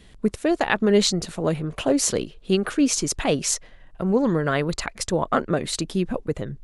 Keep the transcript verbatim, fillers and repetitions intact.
With further admonition to follow him closely, he increased his pace, and Wilmer and I were taxed to our utmost to keep up with him.